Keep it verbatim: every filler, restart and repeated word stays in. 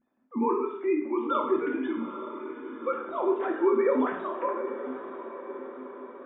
Moses' scheme was now presented to me, but I would like to avail myself of it.